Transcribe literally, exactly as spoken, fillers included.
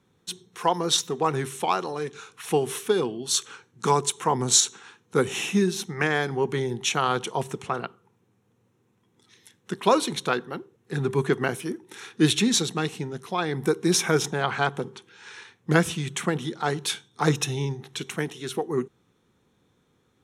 promise, the one who finally fulfills God's promise that his man will be in charge of the planet. The closing statement in the book of Matthew is Jesus making the claim that this has now happened. Matthew twenty-eight, eighteen to twenty is what we're